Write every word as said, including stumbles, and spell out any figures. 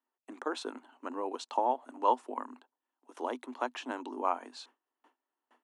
In person, Monroe was tall and well-formed, with light complexion and blue eyes.